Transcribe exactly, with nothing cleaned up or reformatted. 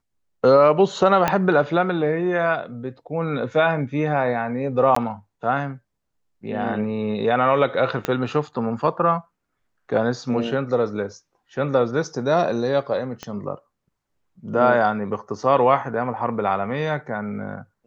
أه، بص انا بحب الافلام اللي هي بتكون فاهم فيها يعني ايه دراما، فاهم؟ امم. يعني يعني انا اقول لك اخر فيلم شفته من فتره كان اسمه امم. شيندلرز ليست. شيندلرز ليست ده اللي هي قائمة شندلر. ده امم. يعني باختصار واحد ايام الحرب العالمية كان